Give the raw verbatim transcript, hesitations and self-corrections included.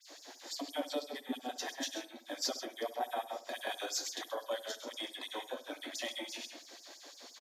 sometimes doesn't get enough attention, and something we all find out that as a state park collectors we need to deal with and maintain.